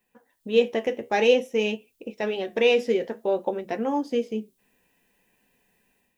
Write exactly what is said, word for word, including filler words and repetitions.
¿y esta qué te parece? ¿Está bien el precio? Yo te puedo comentar, no, sí, sí.